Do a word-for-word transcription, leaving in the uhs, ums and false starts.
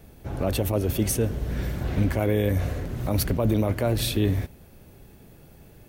La acea fază fixă în care am scăpat din marcaj și